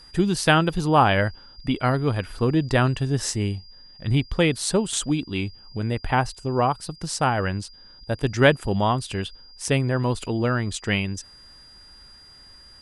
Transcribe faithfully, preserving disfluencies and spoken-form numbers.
To the sound of his lyre, the Argo had floated down to the sea, and he played so sweetly when they passed the rocks of the Sirens that the dreadful monsters sang their most alluring strains.